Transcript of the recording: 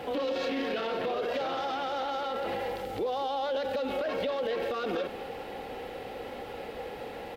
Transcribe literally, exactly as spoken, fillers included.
Aussi un regard, voilà comme faisions les femmes.